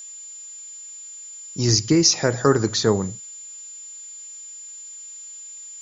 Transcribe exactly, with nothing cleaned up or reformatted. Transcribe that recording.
Yezga yesḥerḥur deg usawen.